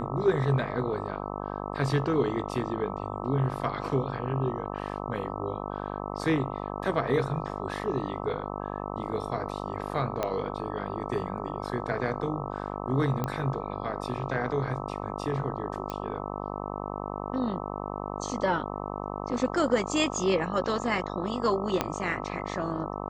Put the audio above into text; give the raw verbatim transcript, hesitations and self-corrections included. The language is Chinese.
无论是哪个国家，它其实都有一个阶级问题，无论是法国还是这个美国，所以他把一个很普世的一个一个话题放到了这样一个电影里，所以大家都，如果你能看懂的话，其实大家都还挺能接受这个主题的。嗯，是的，就是各个阶级，然后都在同一个屋檐下产生